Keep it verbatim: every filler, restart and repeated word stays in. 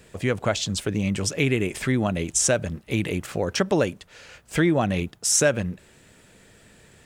If you have questions for the Angels, eight eight eight, three one eight, seven eight eight four, eight eight eight, three one eight, seven